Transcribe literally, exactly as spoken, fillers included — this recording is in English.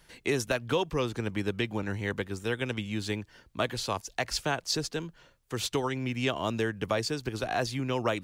is that GoPro is going to be the big winner here because they're going to be using Microsoft's X FAT system for storing media on their devices, because as you know right